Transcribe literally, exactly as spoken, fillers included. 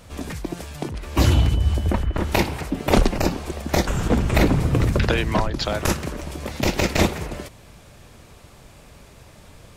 They might have.